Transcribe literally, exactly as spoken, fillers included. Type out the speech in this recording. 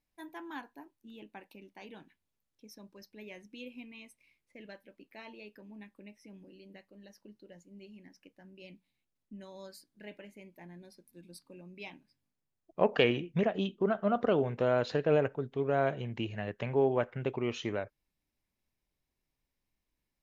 Santa Marta y el Parque del Tayrona, que son pues playas vírgenes, selva tropical y hay como una conexión muy linda con las culturas indígenas que también nos representan a nosotros los colombianos. Ok, mira, y una, una pregunta acerca de la cultura indígena, que tengo bastante curiosidad.